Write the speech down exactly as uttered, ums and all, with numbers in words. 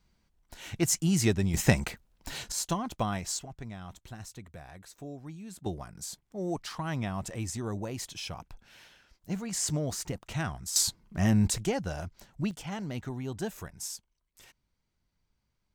It's easier than you think. Start by swapping out plastic bags for reusable ones, or trying out a zero-waste shop. Every small step counts, and together we can make a real difference.